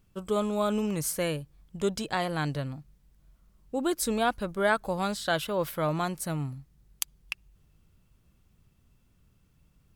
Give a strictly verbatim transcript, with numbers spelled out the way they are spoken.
dodo no anum ne say Dodi Island no. Wobetumi apebre akọ hɔ nsrahwɛ wɔ Fraumantam.